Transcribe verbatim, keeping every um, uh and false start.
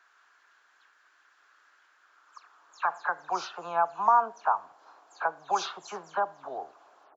Так как больше не обман там, как больше пиздобол.